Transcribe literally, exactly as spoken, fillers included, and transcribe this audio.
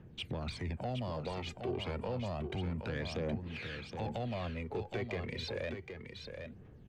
vaan siihen omaan vastuuseen, omaan tunteeseen, omaan niin kuin tekemiseen.